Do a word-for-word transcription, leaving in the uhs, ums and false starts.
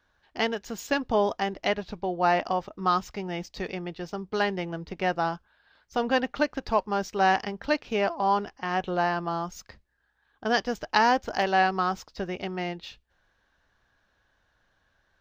And it's a simple and editable way of masking these two images and blending them together. So I'm going to click the topmost layer and click here on Add Layer Mask. And that just adds a layer mask to the image.